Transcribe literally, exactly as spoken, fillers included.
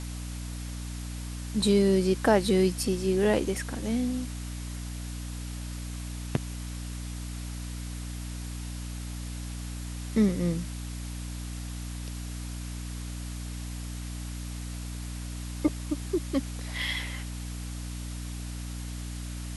じゅうじかじゅういちじぐらいですかね。うんうん。